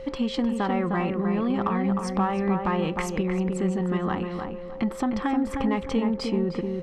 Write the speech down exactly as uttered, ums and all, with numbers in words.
Meditations that I write really are inspired by experiences in my life, and sometimes connecting to the